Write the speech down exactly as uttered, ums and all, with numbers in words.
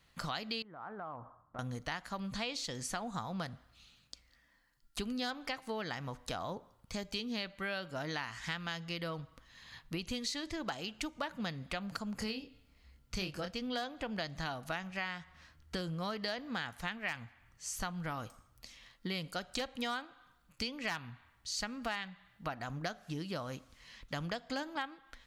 khỏi đi lõa lồ và người ta không thấy sự xấu hổ mình. Chúng nhóm các vua lại một chỗ, theo tiếng Hebrew gọi là Hamagedon. Vị thiên sứ thứ bảy trút bắt mình trong không khí, thì có tiếng lớn trong đền thờ vang ra từ ngôi đến mà phán rằng xong rồi. Liền có chớp nhoáng, tiếng rầm, sấm vang và động đất dữ dội. Động đất lớn lắm,